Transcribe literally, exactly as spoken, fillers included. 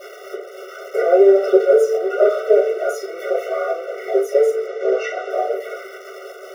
Dreier tritt als Gutachter in Asylverfahren und Prozessen in Deutschland auf.